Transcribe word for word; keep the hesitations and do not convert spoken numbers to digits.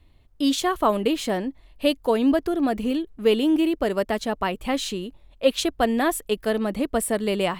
Isha foundation हे कोइंबतूरमधील वेलींगिरी पर्वताच्या पायथ्याशी एकशे पन्नास एकरमध्ये पसरलेले आहे.